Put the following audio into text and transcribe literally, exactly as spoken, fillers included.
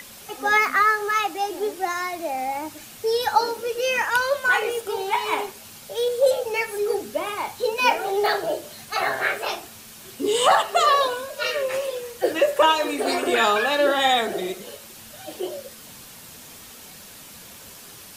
But um, my baby brother, he over there, oh my God. He, he never knew back. He never knew me. This Kylie video, let her have it.